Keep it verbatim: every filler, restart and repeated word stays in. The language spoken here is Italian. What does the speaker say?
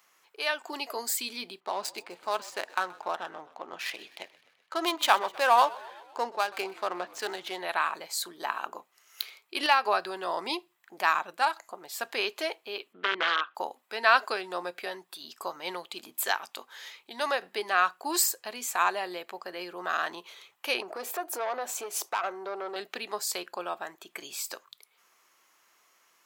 e alcuni consigli di posti che forse ancora non conoscete. Cominciamo però con qualche informazione generale sul lago. Il lago ha due nomi, Garda, come sapete, e Benaco. Benaco è il nome più antico, meno utilizzato. Il nome Benacus risale all'epoca dei Romani, che in questa zona si espandono nel primo secolo avanti Cristo.